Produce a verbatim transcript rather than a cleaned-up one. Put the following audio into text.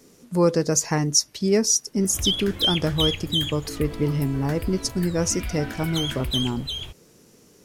wurde das Heinz-Piest-Institut an der heutigen Gottfried-Wilhelm-Leibniz-Universität Hannover benannt.